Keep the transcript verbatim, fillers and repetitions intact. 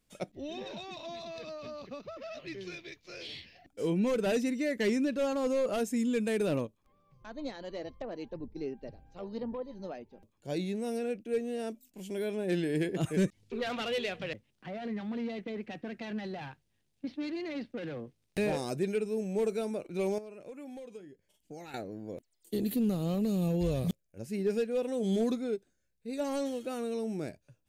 ഉമ്മ കൊടുത്ത അത് ശരിക്കും കയ്യിൽ നിന്നിട്ടതാണോ അതോ ആ സീനിൽ ഉണ്ടായിരുന്നാണോ? അത് ഞാനൊരു ഇരട്ട വരയിട്ട ബുക്കിൽ എഴുതി തരാം, സൗകര്യം പോലെ ഇരുന്ന് വായിച്ചോ. കയ്യിൽ നിന്ന് അങ്ങനെ ഇട്ട് കഴിഞ്ഞാൽ ഞാൻ പ്രശ്നക്കാരനായില്ലേ? ഞാൻ പറഞ്ഞില്ലേ അപ്പോഴേ അയാൾ നമ്മൾ വിചാരിച്ച ഒരു കച്ചറക്കാരനല്ല. അതിന്റെ അടുത്ത് ഉമ്മ കൊടുക്കാൻ ഒരു ഉമ്മ കൊടുത്തു. എനിക്ക് നാണാവുക. എടാ സീരിയസ് ആയിട്ട് പറഞ്ഞ ഉമ്മ കൊടുക്ക്. ഈ കാണുക കാണുകള ഉമ്മ